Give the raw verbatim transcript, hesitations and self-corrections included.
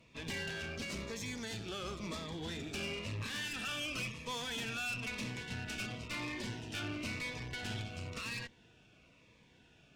'Cause you make love my way. I'm hungry for your love.